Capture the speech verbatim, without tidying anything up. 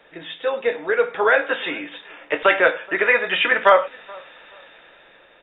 You can still get rid of parentheses. It's like a, you can think of the distributive property.